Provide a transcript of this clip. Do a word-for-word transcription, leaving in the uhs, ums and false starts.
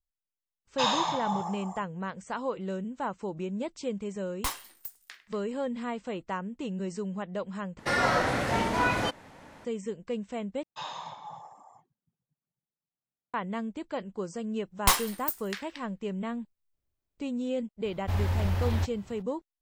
Facebook là một nền tảng mạng xã hội lớn và phổ biến nhất trên thế giới. Với hơn hai phẩy tám tỷ người dùng hoạt động hàng tháng, xây dựng kênh fanpage, khả năng tiếp cận của doanh nghiệp và tương tác với khách hàng tiềm năng. Tuy nhiên, để đạt được thành công trên Facebook,